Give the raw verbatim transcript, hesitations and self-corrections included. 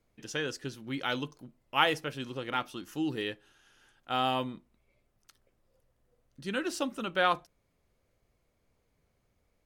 to say this because we, I look, I especially look like an absolute fool here. Um, do you notice something about